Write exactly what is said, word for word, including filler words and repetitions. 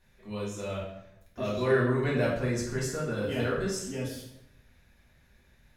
Was uh, uh Gloria Reuben that plays Krista, the yeah. therapist? Yes.